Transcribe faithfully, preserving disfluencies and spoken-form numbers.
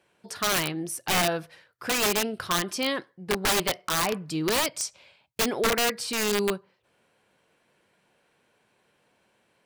times of creating content the way that I do it in order to